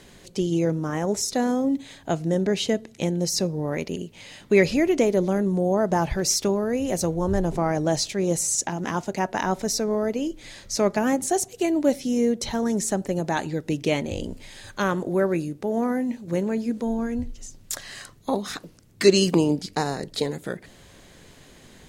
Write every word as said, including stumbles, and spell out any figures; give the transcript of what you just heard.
fifty-year milestone of membership in the sorority. We are here today to learn more about her story as a woman of our illustrious um, Alpha Kappa Alpha sorority. So, guys, let's begin with you telling something about your beginning. Um, where were you born? When were you born? Just... Oh, good evening, uh, Jennifer.